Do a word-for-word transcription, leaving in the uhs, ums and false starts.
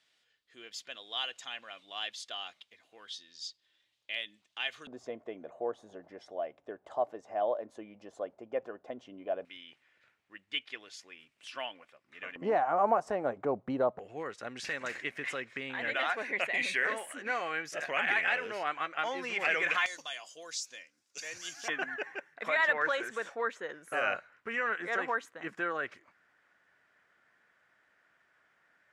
who have spent a lot of time around livestock and horses. And I've heard the same thing, that horses are just like, they're tough as hell. And so you just like, to get their attention, you got to be ridiculously strong with them. You know what I mean? Yeah, I'm not saying like go beat up a horse. I'm just saying like if it's like being. I think that's what you're saying. Sure? No, no I'm, that's what I'm I, I, I don't know. I'm, I'm, I'm only if you get hired by a horse thing, then you can. If you're at a horses. place with horses. Yeah, uh, but you don't. It's you're like, at a horse thing. If they're like.